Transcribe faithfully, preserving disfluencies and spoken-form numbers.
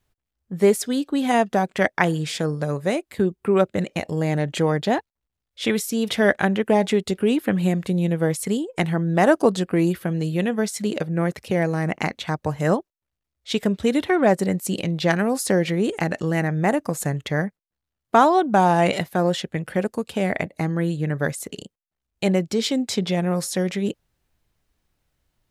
This week, we have Doctor Aisha Lovick, who grew up in Atlanta, Georgia. She received her undergraduate degree from Hampton University and her medical degree from the University of North Carolina at Chapel Hill. She completed her residency in general surgery at Atlanta Medical Center, followed by a fellowship in critical care at Emory University. In addition to general surgery,